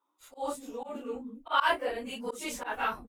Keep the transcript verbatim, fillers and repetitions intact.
ਉਸ ਰੋਡ ਨੂੰ ਪਾਰ ਕਰਨ ਦੀ ਕੋਸ਼ਿਸ਼ ਕਰਦਾ ਹਾਂ।